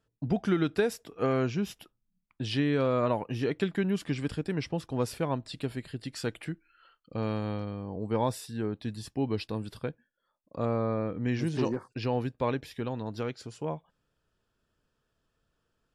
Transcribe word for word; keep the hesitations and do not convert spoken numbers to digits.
boucle le test, euh, juste, j'ai euh, alors j'ai quelques news que je vais traiter, mais je pense qu'on va se faire un petit café critique s'actu. Euh, on verra si euh, t'es dispo, bah, je t'inviterai. Euh, mais juste, j'ai, j'ai envie de parler, puisque là on est en direct ce soir.